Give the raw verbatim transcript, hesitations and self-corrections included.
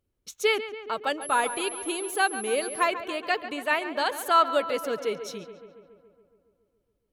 निश्चित! अपन पार्टीक थीमसँ मेल खाइत केकक डिजाइन दऽ सभ गोटे सोचैत छी।